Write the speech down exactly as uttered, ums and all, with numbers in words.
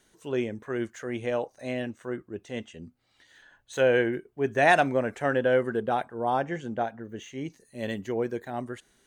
hopefully improve tree health and fruit retention. So with that, I'm going to turn it over to Doctor Rogers and Doctor Vashith and enjoy the conversation.